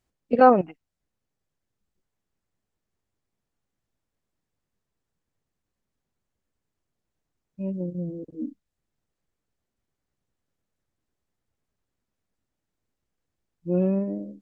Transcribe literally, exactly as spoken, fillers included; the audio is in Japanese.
違うんです。うん。うん。